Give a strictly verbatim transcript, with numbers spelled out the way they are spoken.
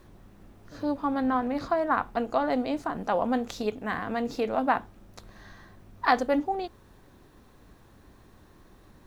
คือพอมันนอนไม่ค่อยหลับมันก็เลยไม่ฝันแต่ว่ามันคิดนะมันคิดว่าแบบอาจจะเป็นพรุ่งนี้